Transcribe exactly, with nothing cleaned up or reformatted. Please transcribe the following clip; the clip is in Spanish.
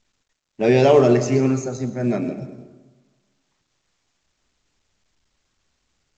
La vida laboral exige a uno estar siempre andando.